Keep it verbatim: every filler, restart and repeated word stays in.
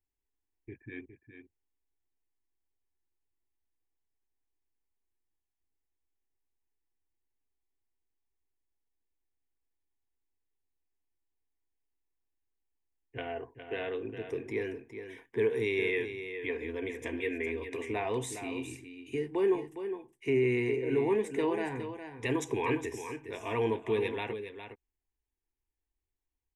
Ujú, ujú. Claro, claro, yo te entiendo. Pero eh, yo, yo también, también me he ido a otros lados y, y es bueno, eh, lo bueno es que ahora ya no es como antes. Ahora uno puede hablar